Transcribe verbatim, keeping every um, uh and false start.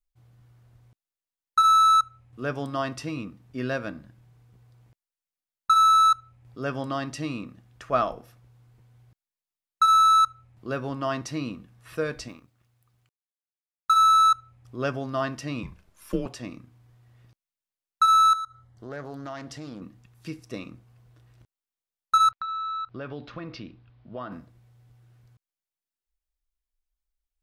Level nineteen, eleven. Level nineteen, twelve. Level nineteen, thirteen. Level nineteen, fourteen. Level nineteen, fifteen. Level twenty, one.